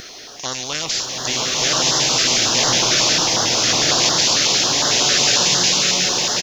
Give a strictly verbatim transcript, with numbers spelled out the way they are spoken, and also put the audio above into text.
unless the